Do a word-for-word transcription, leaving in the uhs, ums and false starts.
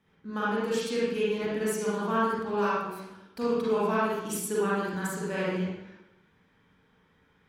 Mamy też cierpienie represjonowanych Polaków, torturowanych i zsyłanych na Syberię.